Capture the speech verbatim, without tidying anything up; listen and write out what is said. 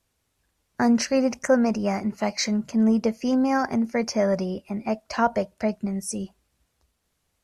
Untreated chlamydia infection can lead to female infertility and ectopic pregnancy.